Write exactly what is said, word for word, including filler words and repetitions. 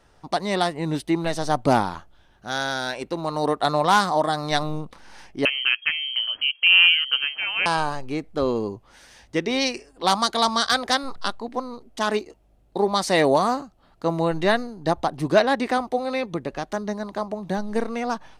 Tempatnya lah industri Malaysia Sabah. Nah, itu menurut anulah orang yang ya nah, gitu. Jadi lama kelamaan kan aku pun cari rumah sewa, kemudian dapat juga lah di kampung ini berdekatan dengan kampung Dangger nih lah.